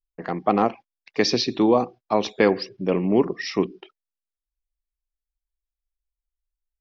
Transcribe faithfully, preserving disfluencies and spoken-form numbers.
de campanar que se situa als peus del mur sud.